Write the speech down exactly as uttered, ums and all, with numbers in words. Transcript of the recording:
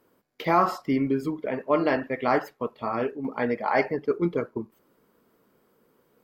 Kerstin besucht ein Online-Vergleichsportal um eine geeignete Unterkunft.